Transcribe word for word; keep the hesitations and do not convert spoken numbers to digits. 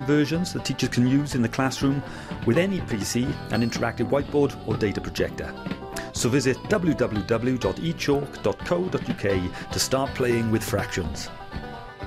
versions that teachers can use in the classroom with any P C, an interactive whiteboard or data projector. So visit w w w dot e chalk dot co dot u k to start playing with fractions.